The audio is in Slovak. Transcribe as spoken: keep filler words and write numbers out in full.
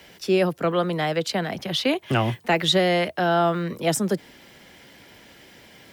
tie jeho problémy najväčšie a najťažšie. No. Takže um, ja som to